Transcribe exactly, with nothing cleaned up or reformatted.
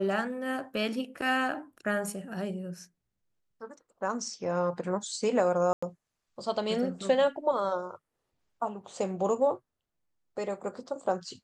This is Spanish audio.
Holanda, Bélgica, Francia. Ay, Dios. Creo que Francia, pero no sé, la verdad. O sea, Yo también tampoco. suena como a, a Luxemburgo, pero creo que está en Francia.